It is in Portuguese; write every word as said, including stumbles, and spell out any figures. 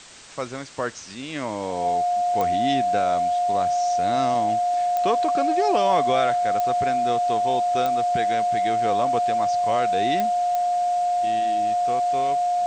fazer um esportezinho, corrida, musculação. Tô tocando violão agora, cara. Tô aprendendo, eu tô voltando, peguei, peguei o violão, botei umas cordas aí. E tô, tô